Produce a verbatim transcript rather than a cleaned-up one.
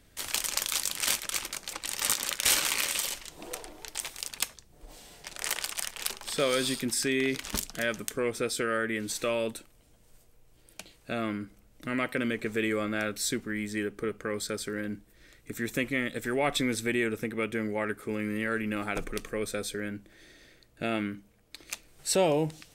So as you can see, I have the processor already installed. Um, I'm not going to make a video on that. It's super easy to put a processor in. If you're thinking, if you're watching this video to think about doing water cooling, then you already know how to put a processor in. Um, so